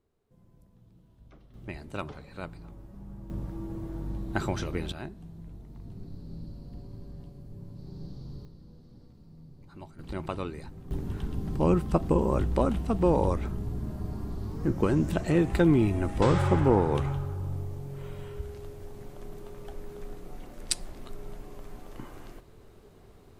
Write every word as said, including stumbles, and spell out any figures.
Venga, entramos aquí, rápido. Es como se lo piensa, ¿eh? Vamos, que no tenemos para todo el día. Por favor, por favor. Encuentra el camino, por favor.